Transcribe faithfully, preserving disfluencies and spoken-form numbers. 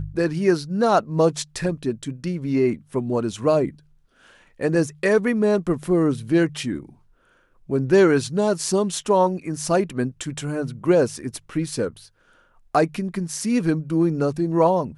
that he is not much tempted to deviate from what is right. And as every man prefers virtue, when there is not some strong incitement to transgress its precepts, I can conceive him doing nothing wrong.